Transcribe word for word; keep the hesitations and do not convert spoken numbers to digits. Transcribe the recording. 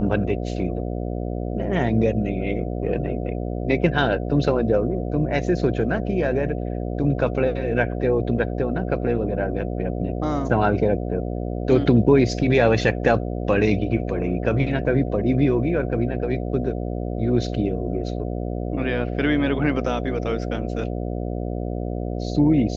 संबंधित चीज नहीं, एंगर नहीं है, नहीं नहीं। लेकिन हाँ तुम समझ जाओगे। तुम ऐसे सोचो ना कि अगर तुम कपड़े रखते हो, तुम रखते हो ना कपड़े वगैरह घर पे अपने हाँ संभाल के रखते हो, तो हम्म तुमको इसकी भी आवश्यकता पड़ेगी ही पड़ेगी, कभी ना कभी पड़ी भी होगी और कभी ना कभी खुद यूज किए होगे इसको। अरे यार फिर भी मेरे को नहीं पता, आप ही बताओ इसका आंसर। सुई।